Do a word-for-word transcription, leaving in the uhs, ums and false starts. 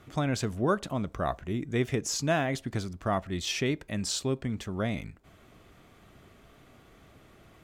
Planners have worked on the property. They've hit snags because of the property's shape and sloping terrain.